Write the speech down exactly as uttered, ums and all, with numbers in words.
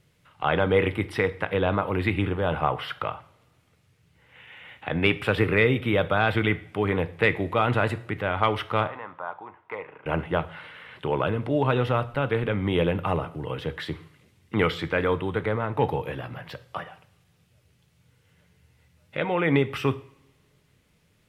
Aina merkitsee, että elämä olisi hirveän hauskaa. Hän nipsasi reikiä pääsylippuihin, ettei kukaan saisi pitää hauskaa enempää kuin kerran, ja tuollainen puuha jo saattaa tehdä mielen alakuloiseksi, jos sitä joutuu tekemään koko elämänsä ajan. Hemuli nipsut